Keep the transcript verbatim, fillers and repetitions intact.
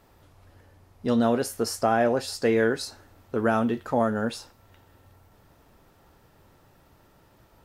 You'll notice the stylish stairs, the rounded corners,